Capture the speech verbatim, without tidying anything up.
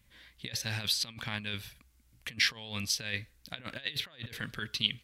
he has to have some kind of control and say. I don't. It's probably different per team,